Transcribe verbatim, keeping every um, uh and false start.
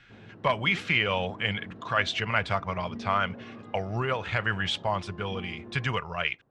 But we feel, in Christ, Jim and I talk about all the time, a real heavy responsibility to do it right.